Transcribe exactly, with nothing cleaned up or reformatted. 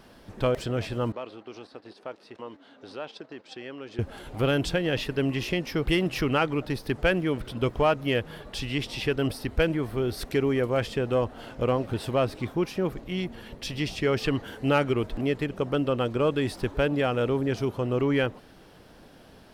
To przynosi nam bardzo dużo satysfakcji. Mam zaszczyt i przyjemność wręczenia siedemdziesięciu pięciu nagród i stypendiów. Dokładnie trzydzieści siedem stypendiów skieruję właśnie do rąk suwalskich uczniów i trzydzieści osiem nagród. Nie tylko będą nagrody i stypendia, ale również uhonoruję